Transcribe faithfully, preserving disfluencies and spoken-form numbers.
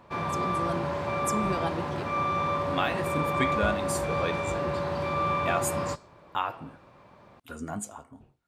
zu unseren Zuhörern mitgeben? Meine fünf Quick Learnings für heute sind: Erstens, atme. Resonanzatmung.